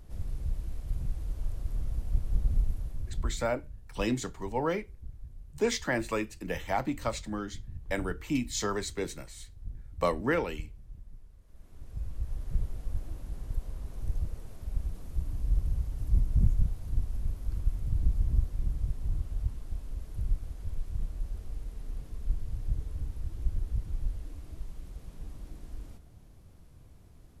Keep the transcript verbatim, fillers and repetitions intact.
six percent claims approval rate? This translates into happy customers and repeat service business. But really,